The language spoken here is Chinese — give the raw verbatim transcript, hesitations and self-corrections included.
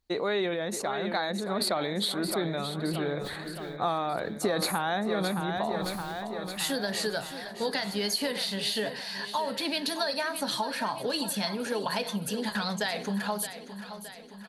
我也有点想，因为感觉这种小零食最能就是，呃，解馋又能抵饱。是的，是的，我感觉确实是。哦，这边真的鸭子好少。我以前就是我还挺经常在中超去。